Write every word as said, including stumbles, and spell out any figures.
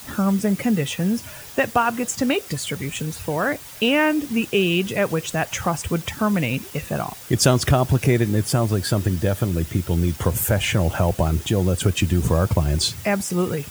terms and conditions that Bob gets to make distributions for, and the age at which that trust would terminate, if at all. It sounds complicated, and it sounds like something definitely people need professional help on. Jill, that's what you do for our clients. Absolutely.